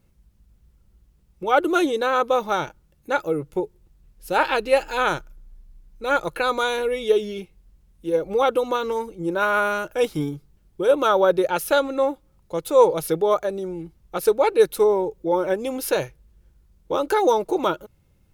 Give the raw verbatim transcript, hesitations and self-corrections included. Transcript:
Mmoadoma nyinaa baa hɔ a na ɔrepo. Saa ade a na ɔkraman reyɛ yi yɛ mmoadoma no nyinaa ahi. Wei ma wɔde asɛm no kɔtoo ɔsebɔ anim. Ɔsebɔ de too wɔn anim sɛ wɔnka wɔn koma